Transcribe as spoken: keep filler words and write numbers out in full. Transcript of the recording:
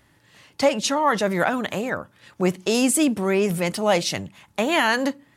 Take charge of your own air with Easy Breathe ventilation and